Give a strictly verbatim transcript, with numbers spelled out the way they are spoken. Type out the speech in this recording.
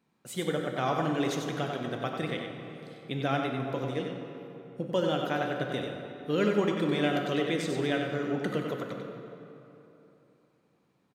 அசியவிடப்பட்ட ஆவணங்களை சுட்டிக்காட்டும் இந்த பத்திரிகை இந்த ஆண்டின் முற்பகுதியில் முப்பது நாள் காலகட்டத்தில் ஏழு கோடிக்கும் மேலான தொலைபேசி உரையாடல்கள் ஒட்டுக்கேட்கப்பட்டது.